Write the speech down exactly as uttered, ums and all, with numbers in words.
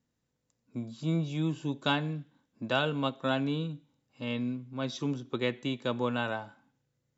Jingisukan Dal Makhani and Mushroom Spaghetti Carbonara